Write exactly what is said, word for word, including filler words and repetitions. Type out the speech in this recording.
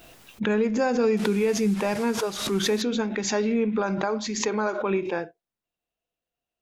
Realitza les auditories internes dels processos en què s'hagi d'implantar un sistema de qualitat.